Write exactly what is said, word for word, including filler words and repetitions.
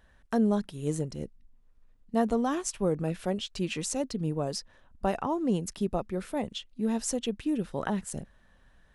Unlucky, isn't it? Now, the last word my French teacher said to me was, "By all means keep up your French. You have such a beautiful accent."